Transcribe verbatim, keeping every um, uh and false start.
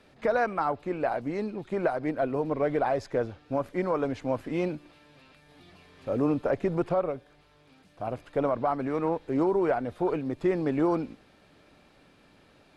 كلام مع وكيل لاعبين، وكيل لاعبين قال لهم الراجل عايز كذا، موافقين ولا مش موافقين؟ فقالوا له انت اكيد بتهرج، تعرف تتكلم أربعة مليون يورو يعني فوق ال مئتين مليون